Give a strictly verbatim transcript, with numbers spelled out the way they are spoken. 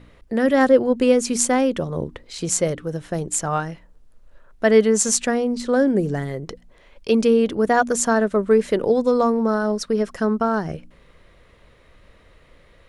"No doubt it will be as you say, Donald," she said with a faint sigh. "But it is a strange, lonely land, indeed, without the sight of a roof in all the long miles we have come by."